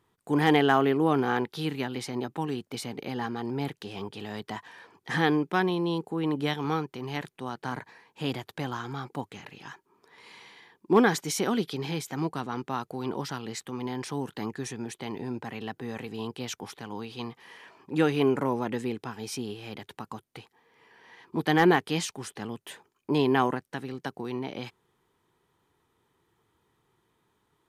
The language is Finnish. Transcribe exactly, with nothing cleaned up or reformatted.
Kun hänellä oli luonaan kirjallisen ja poliittisen elämän merkkihenkilöitä, hän pani niin kuin Guermantin herttuatar heidät pelaamaan pokeria. Monasti se olikin heistä mukavampaa kuin osallistuminen suurten kysymysten ympärillä pyöriviin keskusteluihin, joihin rouva de Villeparisis heidät pakotti. Mutta nämä keskustelut, niin naurettavilta kuin ne ehkä